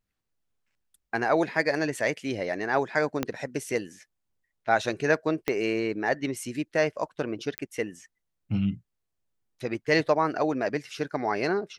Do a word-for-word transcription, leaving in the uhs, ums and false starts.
انا اول حاجه انا اللي سعيت ليها، يعني انا اول حاجه كنت بحب السيلز. فعشان كده كنت إيه، مقدم السي في بتاعي في اكتر من شركه سيلز. مم. فبالتالي طبعا اول ما قابلت في شركه معينه، في